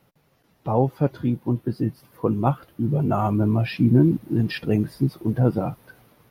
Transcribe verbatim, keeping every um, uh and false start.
Bau, Vertrieb und Besitz von Machtübernahmemaschinen sind strengstens untersagt.